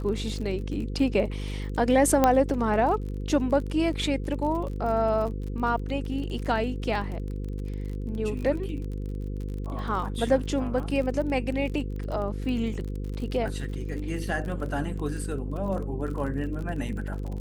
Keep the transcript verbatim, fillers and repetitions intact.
कोशिश नहीं की। ठीक है, अगला सवाल है तुम्हारा, चुंबकीय क्षेत्र को आ, मापने की इकाई क्या है? न्यूटन। हाँ, अच्छा, मतलब चुंबकीय मतलब मैग्नेटिक फील्ड। ठीक है, अच्छा ठीक है, ये शायद मैं बताने की कोशिश करूंगा और ओवर कोऑर्डिनेट में मैं नहीं बता पाऊंगा।